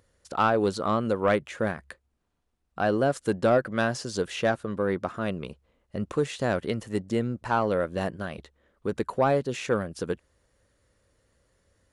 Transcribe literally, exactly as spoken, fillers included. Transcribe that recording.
I was on the right track. I left the dark masses of Shaphambury behind me and pushed out into the dim pallor of that night with the quiet assurance of a